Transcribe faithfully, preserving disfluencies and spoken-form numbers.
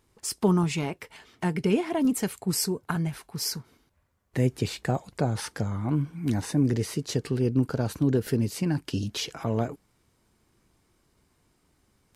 z ponožek. A kde je hranice vkusu a nevkusu? To je těžká otázka. Já jsem kdysi četl jednu krásnou definici na kýč, ale